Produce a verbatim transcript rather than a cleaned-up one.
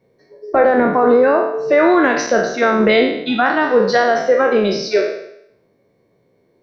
Però Napoleó féu una excepció amb ell i va rebutjar la seva dimissió.